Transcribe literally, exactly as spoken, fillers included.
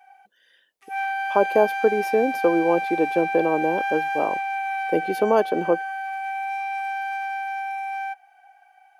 podcast pretty soon, so we want you to jump in on that as well. Thank you so much, and hope